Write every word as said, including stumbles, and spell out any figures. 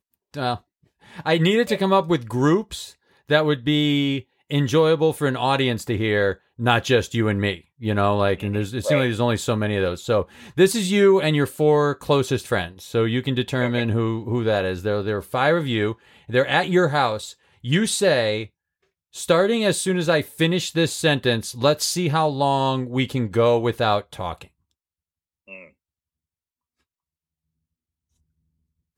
Uh, I needed to come up with groups that would be enjoyable for an audience to hear, not just you and me, you know, like, and there's, it seems right. like there's only so many of those. So this is you and your four closest friends. So you can determine okay. who, who that is. There, there are five of you. They're at your house. You say, starting as soon as I finish this sentence, let's see how long we can go without talking. Mm.